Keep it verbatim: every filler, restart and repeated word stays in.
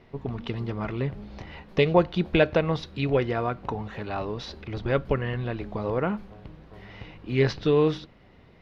como quieren llamarle. Tengo aquí plátanos y guayaba congelados. Los voy a poner en la licuadora. Y estos